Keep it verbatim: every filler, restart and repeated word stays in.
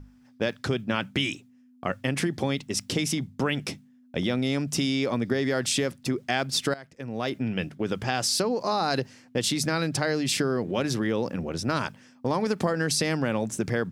That could not be. Our entry point is Casey Brink, a young E M T on the graveyard shift to abstract enlightenment with a past so odd that she's not entirely sure what is real and what is not. Along with her partner, Sam Reynolds, the pair